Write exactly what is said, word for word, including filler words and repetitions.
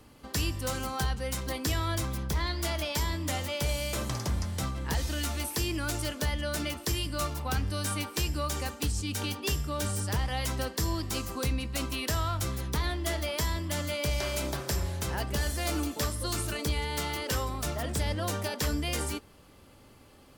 Y tú no hablas español, ándale, ándale. Altro il vestino, cervello nel frigo. Quanto sei figo, capisci che dico? Sarà il tattoo di cui mi pentirò. Ándale, ándale. A casa in un posto straniero, dal cielo cade un desiderio.